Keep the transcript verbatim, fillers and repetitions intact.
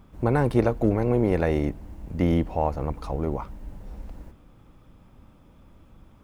มานั่งคิดแล้วกูแม่งไม่มีอะไรดีพอสำหรับเขาเลยว่ะ